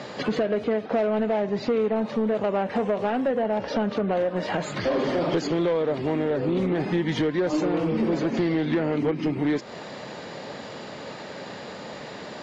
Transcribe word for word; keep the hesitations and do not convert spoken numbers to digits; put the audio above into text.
انشالله که کاروان ورزشی ایران تو رقابت‌ها واقعا بدرخشان چون لایقش هست. بسم الله الرحمن الرحیم. مهدی بیجاری هستم، عضو تیم ملی هندبال جمهوری